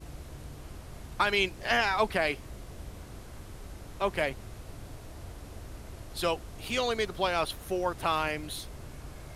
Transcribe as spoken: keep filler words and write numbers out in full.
I mean, eh, okay. Okay. So he only made the playoffs four times.